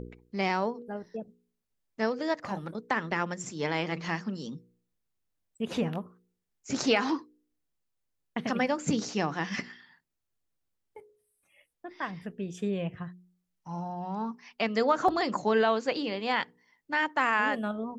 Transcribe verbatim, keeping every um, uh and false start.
แล้วเราเตรียมแล้วเลือดของมนุค่ะษย์ต่างดาวมันสีอะไรกันคะคุณหญิงสีเขียวสีเขียวทำไมต้องสีเขียวคะก็ต่างสปีชีส์ไงค่ะอ๋อแอมนึกว่าเขาเหมือนคนเราซะอีกแล้วเนี่ยหน้าตา เขาอยู่นอกโลก